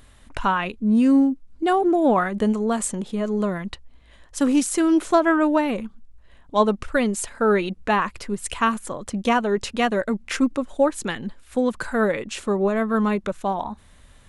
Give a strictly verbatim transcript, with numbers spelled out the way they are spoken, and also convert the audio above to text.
Pi knew no more than the lesson he had learned, so he soon fluttered away, while the prince hurried back to his castle to gather together a troop of horsemen full of courage for whatever might befall.